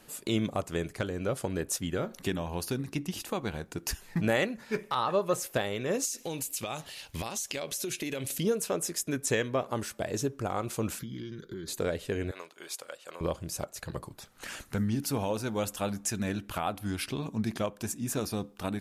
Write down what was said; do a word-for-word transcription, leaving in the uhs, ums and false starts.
im Adventkalender von Netzwider. Genau, hast du ein Gedicht vorbereitet? Nein, aber was Feines. Und zwar, was glaubst du, steht am vierundzwanzigsten Dezember am Speiseplan von vielen Österreicherinnen und Österreichern und auch im Salzkammergut? Bei mir zu Hause war es traditionell Bratwürstel und ich glaube, das ist also